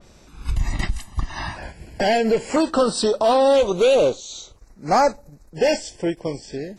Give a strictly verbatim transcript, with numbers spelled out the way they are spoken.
And the frequency of this, not this frequency,